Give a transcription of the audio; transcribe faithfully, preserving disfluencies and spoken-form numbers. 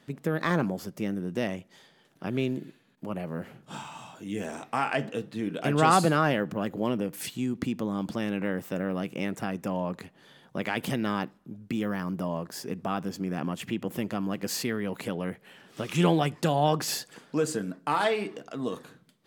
They're animals at the end of the day. I mean, whatever. Yeah, I, I uh, dude. And I just... Rob and I are like one of the few people on planet Earth that are like anti-dog. Like I cannot be around dogs. It bothers me that much. People think I'm like a serial killer. Like you don't like dogs. Listen, I look.